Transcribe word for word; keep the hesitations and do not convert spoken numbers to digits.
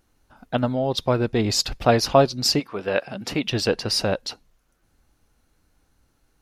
Enamored by the beast, plays hide-and-seek with it and teaches it to sit.